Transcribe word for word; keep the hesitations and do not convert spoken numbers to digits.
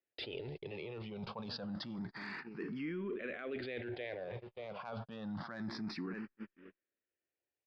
in an interview in twenty seventeen that you and Alexander Danner have been friends since you were